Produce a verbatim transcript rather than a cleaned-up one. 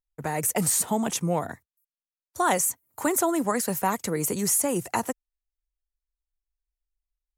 bags, and so much more. Plus, Quince only works with factories that use safe, ethical